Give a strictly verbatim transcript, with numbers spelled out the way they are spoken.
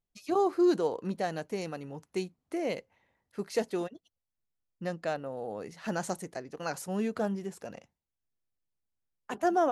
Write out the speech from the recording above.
企業風土みたいなテーマに持っていって、副社長になんかあの、話させたりとか、なんかそういう感じですかね。頭は